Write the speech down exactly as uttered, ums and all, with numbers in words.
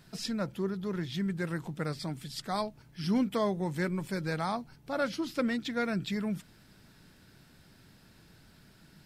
assinatura do regime de recuperação fiscal junto ao governo federal para justamente garantir um